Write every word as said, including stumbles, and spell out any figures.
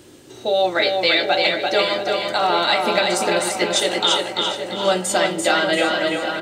hole right hole there, right but there, I don't, don't uh, I think I'm just going to stitch it up once I'm done. I don't know.